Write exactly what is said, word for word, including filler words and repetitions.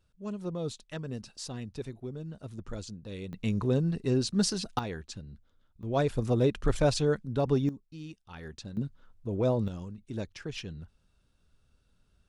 One of the most eminent scientific women of the present day in England is Missus Ayrton, the wife of the late Professor W E Ayrton, the well-known electrician.